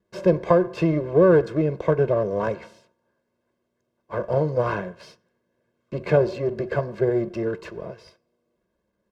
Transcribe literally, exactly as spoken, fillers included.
just impart to you words, we imparted our life, our own lives, because you had become very dear to us.